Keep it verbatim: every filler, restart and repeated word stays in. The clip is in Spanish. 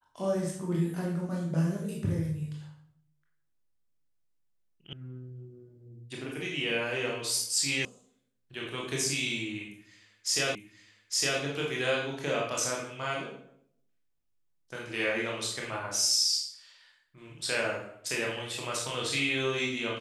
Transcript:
o descubrir algo malvado y prevenirlo. Mm, yo preferiría, digamos, si yo creo que si, si, al- si alguien prefiere algo que va a pasar malo, tendría, digamos que más, mm, o sea, sería mucho más conocido y digamos